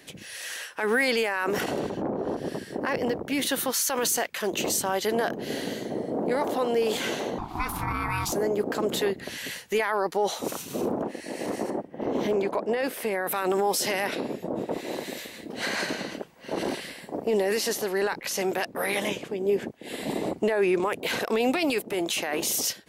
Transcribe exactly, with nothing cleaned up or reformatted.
I really am. Out in the beautiful Somerset countryside, and uh, you're up on the river areas, and then you come to the arable, and you've got no fear of animals here. You know, this is the relaxing bit, really, when you know you might, I mean, when you've been chased,